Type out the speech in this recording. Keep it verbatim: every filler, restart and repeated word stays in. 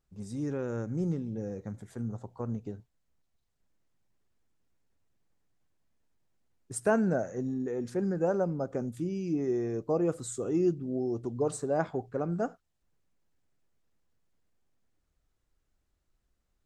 جزيرة، مين اللي كان في الفيلم ده؟ فكرني كده. استنى، ال- الفيلم ده لما كان فيه قرية في الصعيد وتجار سلاح والكلام ده.